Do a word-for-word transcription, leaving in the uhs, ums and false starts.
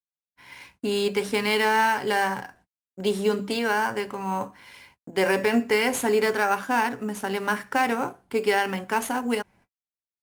y te genera la disyuntiva de como de repente salir a trabajar me sale más caro que quedarme en casa cuidando.